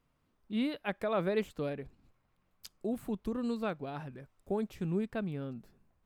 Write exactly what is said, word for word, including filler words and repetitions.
E aquela velha história. O futuro nos aguarda. Continue caminhando.